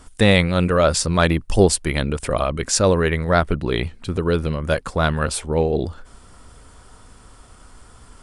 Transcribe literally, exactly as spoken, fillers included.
thing under us, a mighty pulse began to throb, accelerating rapidly to the rhythm of that clamorous roll.